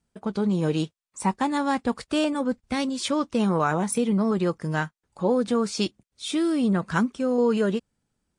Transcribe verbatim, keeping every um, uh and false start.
ことにより、魚は特定の物体に焦点を合わせる能力が向上し、周囲の環境をより